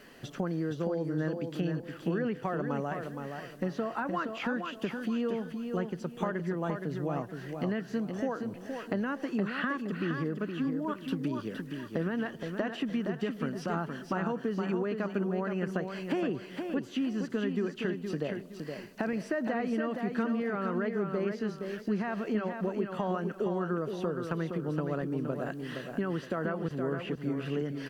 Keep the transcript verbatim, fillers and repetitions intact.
I was twenty years old, and then it became really part of my life. And so I want church to feel like it's a part of your life as well. And that's important. And not that you have to be here, but you want to be here. Amen? That, that should be the difference. Uh, my hope is that you wake up in the morning and it's like, hey, what's Jesus going to do at church today? Having said that, you know, if you come here on a regular basis, we have, you know, what we call an order of service. How many people know what I mean by that? You know, we start out with worship usually, and